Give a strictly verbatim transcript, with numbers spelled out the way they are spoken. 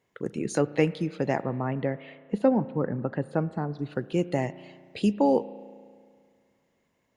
with you. So thank you for that reminder. It's so important because sometimes we forget that people